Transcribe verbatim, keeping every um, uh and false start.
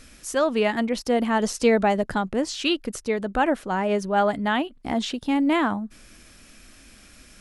Sylvia understood how to steer by the compass. She could steer the butterfly as well at night as she can now.